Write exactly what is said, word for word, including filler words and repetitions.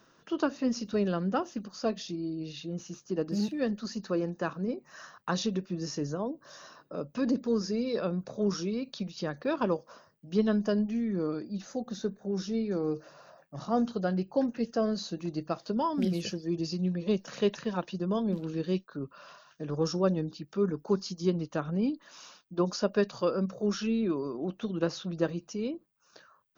Tout à fait un citoyen lambda, c'est pour ça que j'ai j'ai insisté Mmh. là-dessus. Un tout citoyen tarnais, âgé de plus de seize ans, heu, peut déposer un projet qui lui tient à cœur. Alors, bien entendu, heu, il faut que ce projet, heu, rentre dans les compétences du département, Bien mais sûr. je vais les énumérer très, très rapidement et vous verrez qu'elles rejoignent un petit peu le quotidien des Tarnais. Donc ça peut être un projet, heu, autour de la solidarité,